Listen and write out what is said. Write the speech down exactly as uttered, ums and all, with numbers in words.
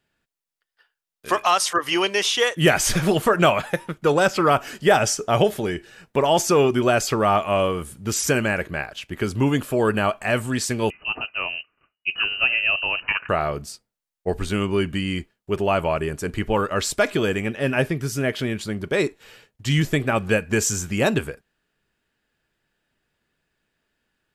For us reviewing this shit? Yes. Well, for no, the last hurrah, yes, uh, hopefully, but also the last hurrah of the cinematic match, because moving forward now, every single crowds will presumably be with a live audience, and people are, are speculating, and, and I think this is actually an interesting debate. Do you think now that this is the end of it?